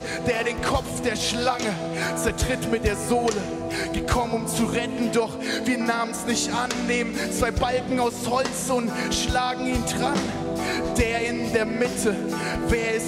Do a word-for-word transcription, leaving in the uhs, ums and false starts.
der den Kopf der Schlange zertritt mit der Sohle. Gekommen, um zu retten, doch wir nahmen's nicht an. Nehmen zwei Balken aus Holz und schlagen ihn dran. Der in der Mitte, wer ist